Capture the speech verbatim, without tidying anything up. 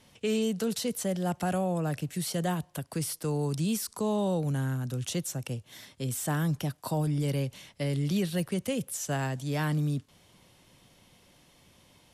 E dolcezza è la parola che più si adatta a questo disco, una dolcezza che eh, sa anche accogliere eh, l'irrequietezza di animi